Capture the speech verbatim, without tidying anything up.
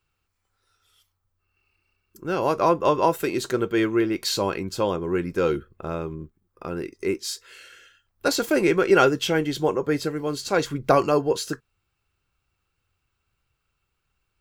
No, I, I, I think it's going to be a really exciting time. I really do. Um, and it, it's that's the thing. It, you know, the changes might not be to everyone's taste. We don't know what's to